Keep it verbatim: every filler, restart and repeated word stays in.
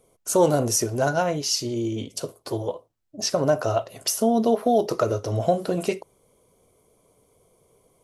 そうなんですよ。長いし、ちょっと、しかもなんか、エピソードフォーとかだともう本当に結構